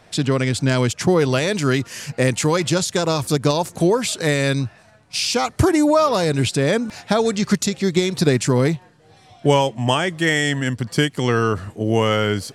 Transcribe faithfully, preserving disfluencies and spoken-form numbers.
Joining us now is Troy Landry, and Troy just got off the golf course and shot pretty well, I understand. How would you critique your game today, Troy? Well, my game in particular was